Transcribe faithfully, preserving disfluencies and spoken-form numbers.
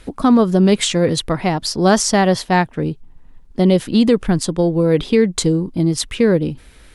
The outcome of the mixture is perhaps less satisfactory than if either principle were adhered to in its purity.